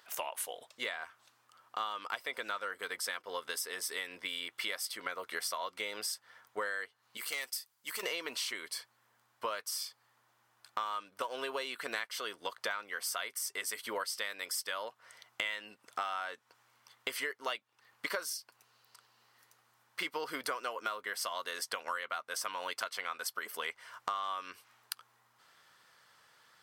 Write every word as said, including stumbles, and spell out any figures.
thoughtful. Yeah. Um, I think another good example of this is in the P S two Metal Gear Solid games, where you can't, you can aim and shoot, but um, the only way you can actually look down your sights is if you are standing still, and uh, if you're, like, because people who don't know what Metal Gear Solid is, don't worry about this, I'm only touching on this briefly. Um,